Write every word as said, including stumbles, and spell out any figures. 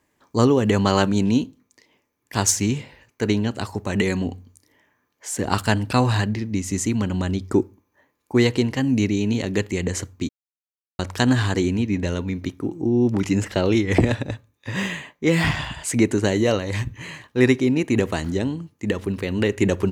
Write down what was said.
Lalu ada malam ini, kasih, teringat aku padamu. Seakan kau hadir di sisi menemaniku. Ku yakinkan diri ini agar tiada sepi. Buatkan hari ini di dalam mimpiku. Uh, bucin sekali ya. Ya, segitu saja lah ya. Lirik ini tidak panjang, tidak pun pendek, tidak pun